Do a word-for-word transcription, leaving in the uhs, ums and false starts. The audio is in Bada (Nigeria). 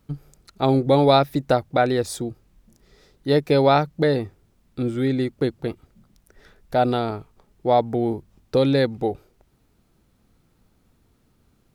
Awun gbɔ̃ wa fita kpali su yɛkɛ wa kpɛ nzuele kpɛkpɛ kana wa bo tɔlɛ bɔ.